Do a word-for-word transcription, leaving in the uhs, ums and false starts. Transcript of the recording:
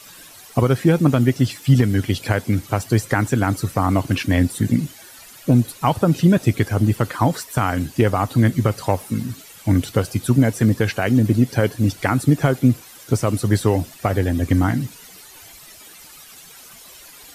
Aber dafür hat man dann wirklich viele Möglichkeiten, fast durchs ganze Land zu fahren, auch mit schnellen Zügen. Und auch beim Klimaticket haben die Verkaufszahlen die Erwartungen übertroffen. Und dass die Zugnetze mit der steigenden Beliebtheit nicht ganz mithalten, das haben sowieso beide Länder gemein.